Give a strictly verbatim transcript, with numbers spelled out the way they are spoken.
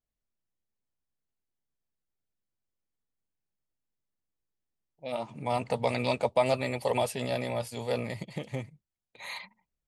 Wah, mantap banget, lengkap banget nih informasinya nih Mas Juven nih.